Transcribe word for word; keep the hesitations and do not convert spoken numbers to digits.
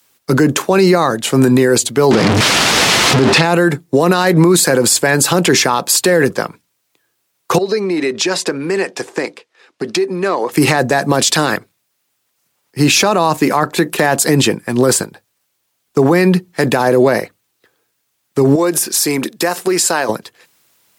a good twenty yards from the nearest building. The tattered, one-eyed moosehead of Sven's hunter shop stared at them. Kolding needed just a minute to think, but didn't know if he had that much time. He shut off the Arctic Cat's engine and listened. The wind had died away. The woods seemed deathly silent,